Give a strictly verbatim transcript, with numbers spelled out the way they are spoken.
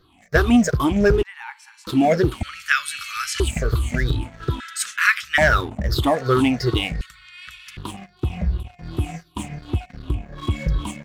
That means unlimited access to more than twenty thousand classes for free. So act now and start learning today.